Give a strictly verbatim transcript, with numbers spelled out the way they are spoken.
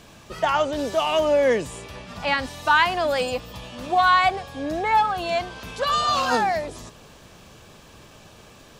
one thousand dollars! And finally, one million dollars!